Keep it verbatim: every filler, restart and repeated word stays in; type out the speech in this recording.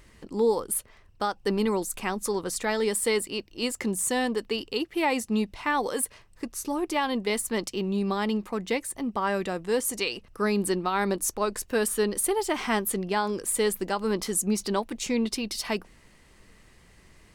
laws. But the Minerals Council of Australia says it is concerned that the E P A's new powers could slow down investment in new mining projects and biodiversity. Greens Environment spokesperson Senator Hanson Young says the government has missed an opportunity to take